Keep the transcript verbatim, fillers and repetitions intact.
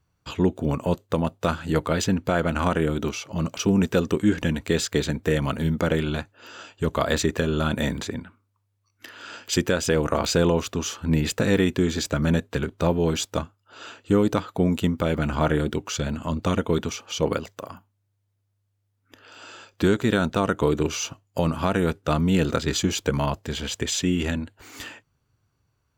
Lukuun ottamatta jokaisen päivän harjoitus on suunniteltu yhden keskeisen teeman ympärille, joka esitellään ensin. Sitä seuraa selostus niistä erityisistä menettelytavoista, joita kunkin päivän harjoitukseen on tarkoitus soveltaa. Työkirjan tarkoitus on harjoittaa mieltäsi systemaattisesti siihen,